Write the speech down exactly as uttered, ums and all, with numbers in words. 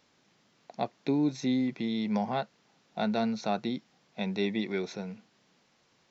Abdul Aziz Pakkeer Mohamed Adnan Saidi and David Wilson